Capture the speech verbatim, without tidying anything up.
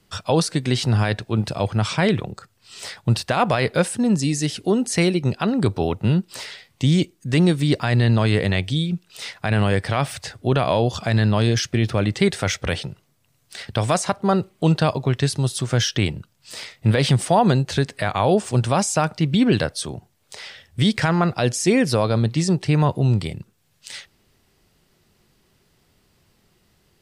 Ausgeglichenheit und auch nach Heilung. Und dabei öffnen sie sich unzähligen Angeboten, die Dinge wie eine neue Energie, eine neue Kraft oder auch eine neue Spiritualität versprechen. Doch was hat man unter Okkultismus zu verstehen? In welchen Formen tritt er auf und was sagt die Bibel dazu? Wie kann man als Seelsorger mit diesem Thema umgehen?